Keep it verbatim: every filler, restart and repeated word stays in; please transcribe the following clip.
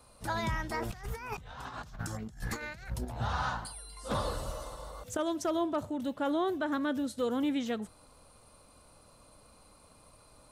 салом салом ба хурду калон ба ҳама дӯстдорони вижагуфт